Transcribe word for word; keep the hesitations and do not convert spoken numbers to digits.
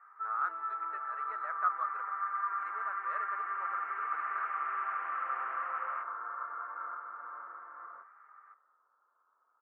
நான் உங்ககிட்ட நிறைய லேப்டாப் வாங்குறவன். இனிமே நான் வேற கடைக்கு போகணும்னு விரும்புறீங்களா?